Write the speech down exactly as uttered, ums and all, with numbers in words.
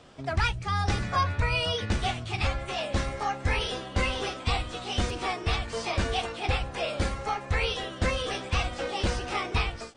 The right college for free. Get connected for free. Free with Education Connection. Get connected for free. Free with Education Connection.